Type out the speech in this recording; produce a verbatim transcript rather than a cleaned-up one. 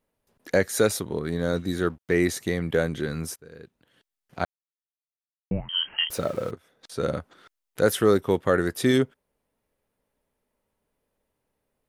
accessible. You know, these are base game dungeons that I out of. So that's a really cool part of it too.